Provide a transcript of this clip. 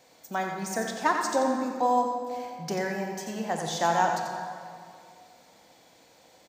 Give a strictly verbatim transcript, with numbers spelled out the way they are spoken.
It's my research capstone, people. Darian T has a shout out.